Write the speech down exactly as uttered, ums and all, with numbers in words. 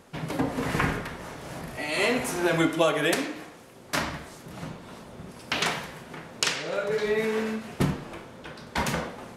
And then we plug it in. Plug it in.